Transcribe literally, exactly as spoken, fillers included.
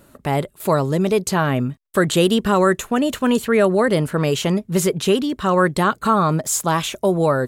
bed for a limited time. For J D Power twenty twenty-three award information, visit j d power dot com slash awards.